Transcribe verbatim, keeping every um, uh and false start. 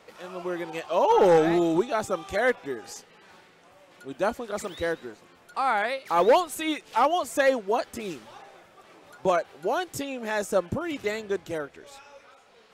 And then we're going to get, oh, right. we got some characters. We definitely got some characters. All right. I won't see, I won't say what team, but one team has some pretty dang good characters.